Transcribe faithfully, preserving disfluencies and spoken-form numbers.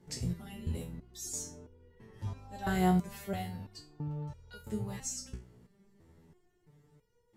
in my lips that I am the friend of the West.